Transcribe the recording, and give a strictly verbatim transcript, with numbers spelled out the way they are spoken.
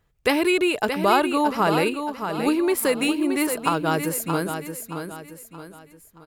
تحریری اخبار گوٚو حالٕے وُہِمہِ صٔدی ہِنٛدِس آغازس منٛز۔